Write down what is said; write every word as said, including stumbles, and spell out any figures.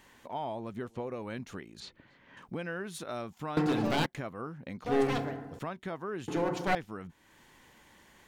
all of your photo entries. Winners of front and back cover include the front cover is George Pfeiffer of